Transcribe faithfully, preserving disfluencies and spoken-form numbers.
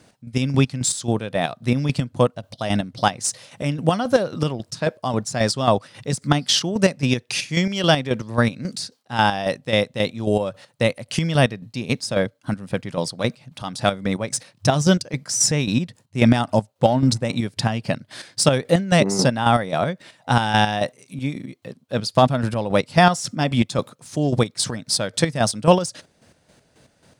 then we can sort it out. Then we can put a plan in place. And one other little tip I would say as well is make sure that the accumulated rent, uh, that that your that accumulated debt, so one hundred fifty dollars a week times however many weeks, doesn't exceed the amount of bond that you've taken. So in that mm. scenario, uh, you it was five hundred dollars a week house. Maybe you took four weeks rent, so two thousand dollars.